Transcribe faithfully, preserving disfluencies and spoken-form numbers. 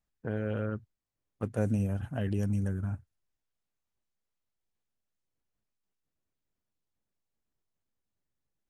अ, पता नहीं यार, आइडिया नहीं लग रहा।